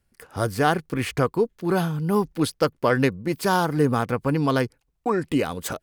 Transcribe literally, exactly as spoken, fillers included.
हजार पृष्ठको पुरानो पुस्तक पढ्ने विचारले मात्र पनि मलाई उल्टी आउँछ।